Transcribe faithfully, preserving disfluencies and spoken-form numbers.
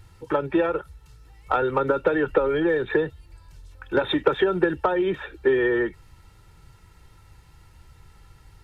plantear al mandatario estadounidense la situación del país, eh,